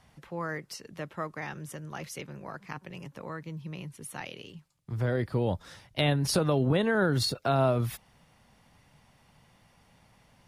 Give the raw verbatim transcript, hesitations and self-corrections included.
support the programs and life-saving work happening at the Oregon Humane Society. Very cool. And so the winners of